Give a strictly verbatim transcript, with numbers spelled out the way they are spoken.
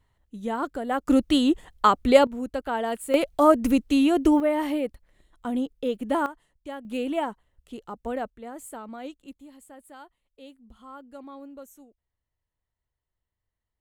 या कलाकृती आपल्या भूतकाळाचे अद्वितीय दुवे आहेत आणि एकदा त्या गेल्या की आपण आपल्या सामायिक इतिहासाचा एक भाग गमावून बसू.